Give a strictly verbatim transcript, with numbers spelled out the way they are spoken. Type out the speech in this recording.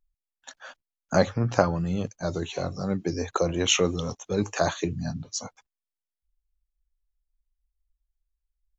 اکنون توانایی ادا کردن بدهکاریش را دارد ولی تاخیر میاندازد.